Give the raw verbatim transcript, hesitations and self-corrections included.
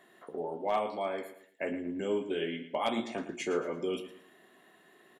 or wildlife, and you know the body temperature of those